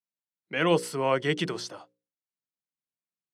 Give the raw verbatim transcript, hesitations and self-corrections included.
メロスは激怒した。